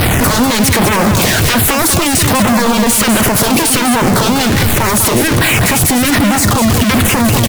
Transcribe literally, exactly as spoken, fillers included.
Grønlandsbureauet, hvor forskningsgruppen ved Center for Folkesundhed i Grønland, K S U, Christina Høsgaard Lykkefunden